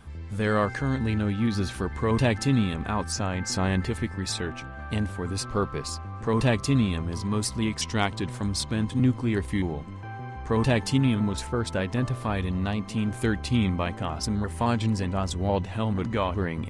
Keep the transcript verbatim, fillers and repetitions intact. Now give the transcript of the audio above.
There are currently no uses for protactinium outside scientific research, and for this purpose, protactinium is mostly extracted from spent nuclear fuel. Protactinium was first identified in nineteen thirteen by Kasim Rafagens and Oswald Helmut Göhring